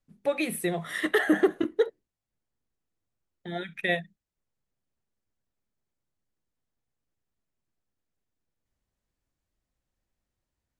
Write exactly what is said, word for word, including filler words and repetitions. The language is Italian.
Pochissimo. Ok.